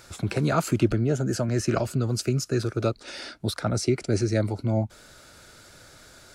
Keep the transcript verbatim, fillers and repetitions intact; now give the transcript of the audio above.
Von kenne ich auch viele, die bei mir sind, die sagen, hey, sie laufen nur, wenn das Fenster ist oder dort, wo es keiner sieht, weil sie sich einfach noch